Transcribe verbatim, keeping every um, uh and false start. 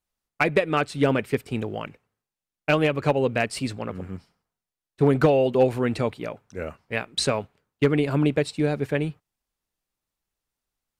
I bet Matsuyama at fifteen to one. I only have a couple of bets. He's one of them. Mm-hmm. To win gold over in Tokyo. Yeah. Yeah. So, do you have any, how many bets do you have, if any?